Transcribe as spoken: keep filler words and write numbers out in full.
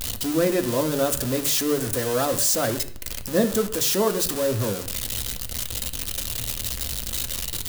He waited long enough to make sure that they were out of sight, then took the shortest way home.